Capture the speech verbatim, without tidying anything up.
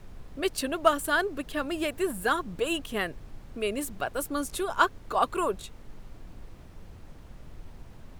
مےٚ چھنہٕ باسان بہٕ كھیمہٕ ییتہِ زانٛہہ بیٚیہ كھٮ۪ن۔ میٲنس بتس منٛز چھ اکھ کاکروچ۔